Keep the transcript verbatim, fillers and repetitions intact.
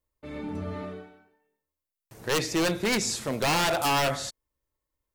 Grace to you and peace from God our